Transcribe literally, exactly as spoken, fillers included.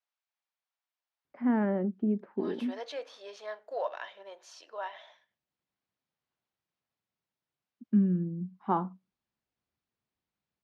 看地图。我觉得这题先过吧，有点奇怪。嗯，好。